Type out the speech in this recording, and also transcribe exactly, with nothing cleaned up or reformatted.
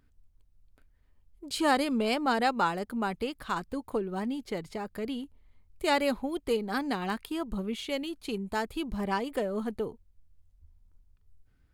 જ્યારે મેં મારા બાળક માટે ખાતું ખોલવાની ચર્ચા કરી ત્યારે હું તેના નાણાકીય ભવિષ્યની ચિંતાથી ભરાઈ ગયો હતો.